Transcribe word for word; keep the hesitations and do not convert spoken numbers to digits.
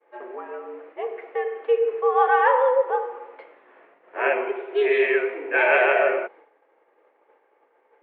Well, accepting for Albert, and he'll never